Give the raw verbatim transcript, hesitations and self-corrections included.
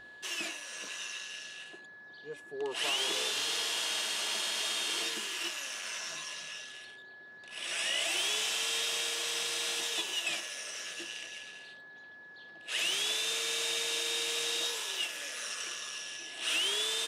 Just four or five.